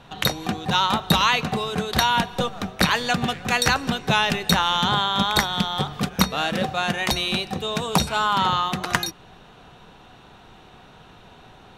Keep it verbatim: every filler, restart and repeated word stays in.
मुर्दा पाय कुरुदा तो कलम कलम करदा बर बरने तो साम